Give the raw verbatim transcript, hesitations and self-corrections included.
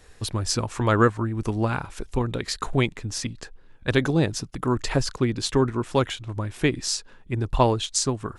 roused myself from my reverie with a laugh at Thorndyke's quaint conceit, and a glance at the grotesquely distorted reflection of my face in the polished silver.